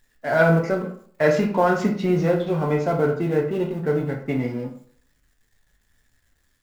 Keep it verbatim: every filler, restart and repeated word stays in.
अ, मतलब ऐसी कौन सी चीज है जो हमेशा बढ़ती रहती है लेकिन कभी घटती नहीं है?